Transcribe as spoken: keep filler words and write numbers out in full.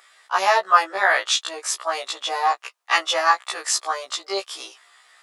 I had my marriage to explain to Jack, and Jack to explain to Dickie.